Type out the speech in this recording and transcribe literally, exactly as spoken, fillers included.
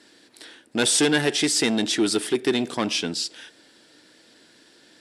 No sooner had she sinned than she was afflicted in conscience.